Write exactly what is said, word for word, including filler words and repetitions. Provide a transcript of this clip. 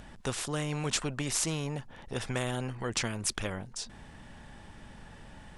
the flame which would be seen if man were transparent.